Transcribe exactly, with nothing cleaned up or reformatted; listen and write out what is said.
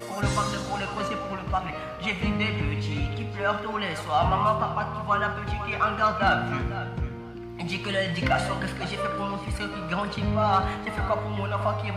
Pour le parler, pour les causer, pour le parler. J'ai vu des petits qui pleurent tous les soirs. Maman, papa qui voit la petite qui est en garde à vue. Il dit que l'éducation, qu'est-ce que j'ai fait pour mon fils qui grandit pas? J'ai fait quoi pour mon enfant qui